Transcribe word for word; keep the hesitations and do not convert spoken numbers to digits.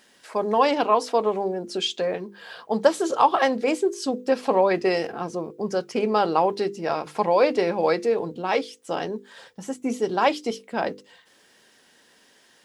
vor neue Herausforderungen zu stellen. Und das ist auch ein Wesenszug der Freude. Also unser Thema lautet ja Freude heute und Leichtsein. Das ist diese Leichtigkeit,